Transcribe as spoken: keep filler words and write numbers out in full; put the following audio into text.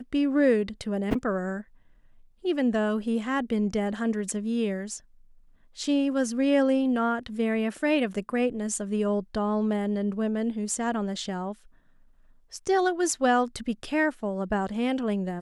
be rude to an emperor, even though he had been dead hundreds of years. She was really not very afraid of the greatness of the old doll men and women who sat on the shelf. Still, it was well to be careful about handling them.